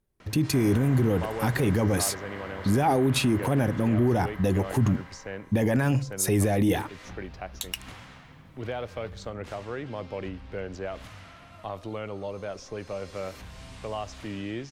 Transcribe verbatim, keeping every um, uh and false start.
Titi Ring Road aka yi gabas, za a wuce kwanar Ɗangora daga kudu, daga nan sai Zaria. Without a focus on recovery, my body burns out. I've learned a lot about sleep over the last few years.